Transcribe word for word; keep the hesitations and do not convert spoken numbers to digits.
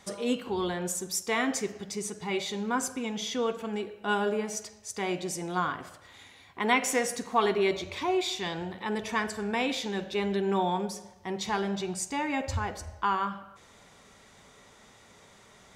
Equal and substantive participation must be ensured from the earliest stages in life, and access to quality education and the transformation of gender norms and challenging stereotypes are